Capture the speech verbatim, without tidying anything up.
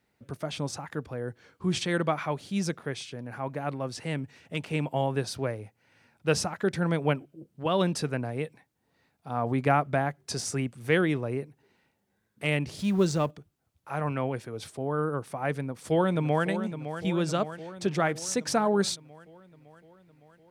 a professional soccer player who shared about how he's a Christian and how God loves him and came all this way. The soccer tournament went well into the night. Uh, we got back to sleep very late, and he was up, I don't know if it was four or five in the four in the morning. Four in the morning. He was up to drive six hours